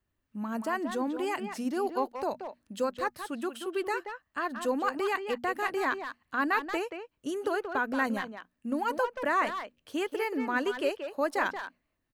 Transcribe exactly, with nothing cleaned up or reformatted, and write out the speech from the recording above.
ᱢᱟᱸᱡᱟᱱ ᱡᱚᱢ ᱨᱮᱭᱟᱜ ᱡᱤᱨᱟᱹᱣ ᱚᱠᱛᱚ ᱡᱚᱛᱷᱟᱛ ᱥᱩᱡᱳᱜ ᱥᱩᱵᱤᱫᱷᱟ ᱟᱨ ᱡᱚᱢᱟᱜ ᱨᱮᱭᱟᱜ ᱮᱴᱟᱜᱟᱜ ᱨᱮᱭᱟᱜ ᱟᱱᱟᱴ ᱛᱮ ᱤᱧ ᱫᱚᱭ ᱯᱟᱜᱞᱟᱧᱟ ᱾ ᱱᱚᱶᱟ ᱫᱚ ᱯᱨᱟᱭ ᱠᱷᱮᱛ ᱨᱮᱱ ᱢᱟᱹᱞᱤᱠᱮ ᱠᱷᱚᱡᱟ ᱾